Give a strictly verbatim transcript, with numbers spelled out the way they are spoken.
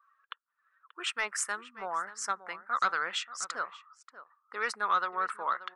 which makes them more something or otherish still. There is no other word for it.